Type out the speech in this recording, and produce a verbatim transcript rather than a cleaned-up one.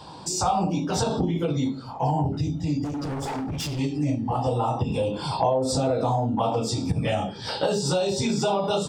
शाम की कसर पूरी कर दी और देखते देखते उसके पीछे इतने बादल आते गए और सारा गांव बादल से घिर गया। ऐसी जबरदस्त